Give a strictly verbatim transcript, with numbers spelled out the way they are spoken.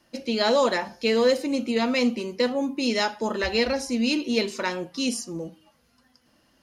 investigadora quedó definitivamente interrumpida por la Guerra Civil y el franquismo.